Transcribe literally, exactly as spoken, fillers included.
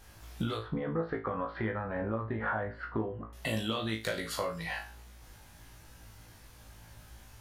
Los miembros se conocieron en Lodi High School en Lodi, California.